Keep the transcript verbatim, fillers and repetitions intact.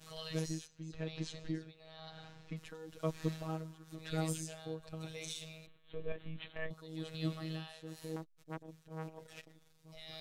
His feet had disappeared. He turned up the bottoms of the trousers four times, so that each ankle was in a circle of a donut shape.